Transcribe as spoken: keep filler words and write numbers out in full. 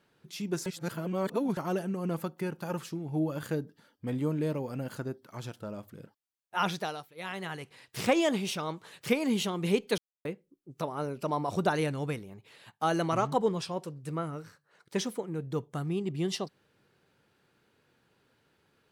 شيء بس ايش دخل ما قوش على انه انا افكر بتعرف شو هو اخذ مليون ليره وانا اخذت عشرة آلاف ليره عشرة آلاف يا عيني عليك. تخيل هشام تخيل هشام بهي التجربه طبعا طبعا ماخذ عليها نوبل يعني آه لما راقبوا نشاط الدماغ اكتشفوا انه الدوبامين بينشط